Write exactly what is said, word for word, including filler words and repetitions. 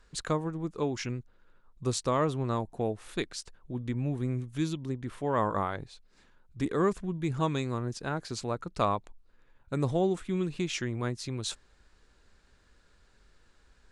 is covered with ocean, the stars we now call fixed would be moving visibly before our eyes. The Earth would be humming on its axis like a top, and the whole of human history might seem as